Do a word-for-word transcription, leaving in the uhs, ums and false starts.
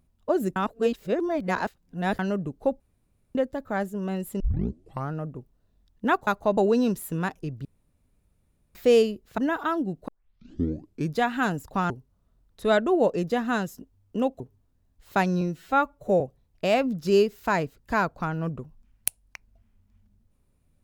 Ozi kan kwe feme da na no do kop de takrazi mansi kwa no do. Na kwa kobo wenyim sima ebi. Fei fana angu kwa eja Hans kwa. Tuado wo eja Hans noko. Fanyimfa ko F J five ka kwa no do.